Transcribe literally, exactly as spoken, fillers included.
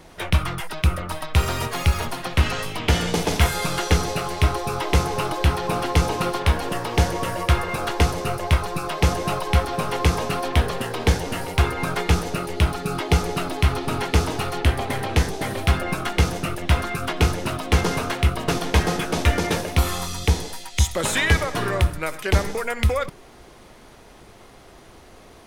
Спасибо, Бровнов, к нам будем бот.